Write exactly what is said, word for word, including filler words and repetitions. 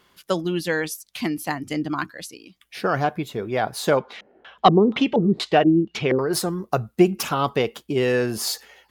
the loser's consent in democracy? Sure, happy to. Yeah. So among people who study terrorism, a big topic is